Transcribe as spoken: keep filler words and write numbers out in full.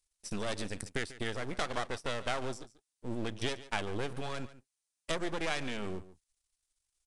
and legends and conspiracy theories. Like, we talk about this stuff. That was legit. I lived one. Everybody I knew